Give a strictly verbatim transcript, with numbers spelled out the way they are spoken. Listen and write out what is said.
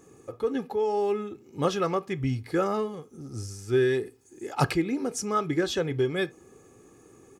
קודם כל, מה שלמדתי בעיקר זה הכלים עצמם, בגלל שאני באמת